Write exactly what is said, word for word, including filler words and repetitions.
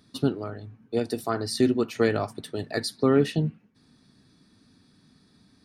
reinforcement learning, we have to find a suitable trade-off between exploration